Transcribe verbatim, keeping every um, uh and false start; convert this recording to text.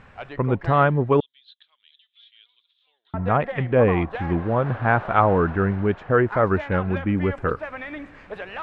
From the time of Willoughby's coming, night and day to the one half hour during which Harry Feversham would be with her.